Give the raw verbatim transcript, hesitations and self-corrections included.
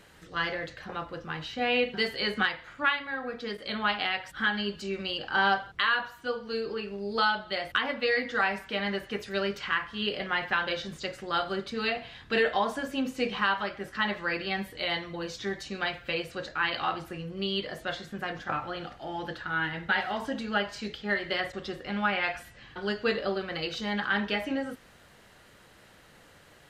lighter to come up with my shade. This is my primer, which is N Y X Honey Do Me Up. Absolutely love this. I have very dry skin and this gets really tacky and my foundation sticks lovely to it, but it also seems to have like this kind of radiance and moisture to my face, which I obviously need, especially since I'm traveling all the time. I also do like to carry this, which is N Y X Liquid Illumination. I'm guessing this is